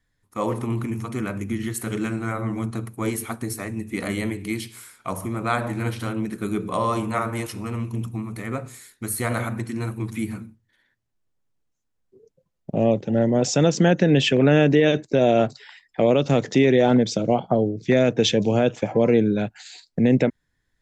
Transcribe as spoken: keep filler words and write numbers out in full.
فقلت ممكن الفترة اللي قبل الجيش دي استغلها ان انا اعمل مرتب كويس حتى يساعدني في ايام الجيش او فيما بعد ان انا اشتغل ميديكال ريب. اه أي نعم هي شغلانة ممكن تكون متعبة، بس يعني حبيت ان انا اكون فيها. اه تمام. بس انا سمعت ان الشغلانه ديت آه، حواراتها كتير يعني بصراحه، وفيها تشابهات في حوار ال... ان انت